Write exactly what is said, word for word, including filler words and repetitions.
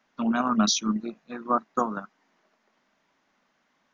una donación de Edward Toda.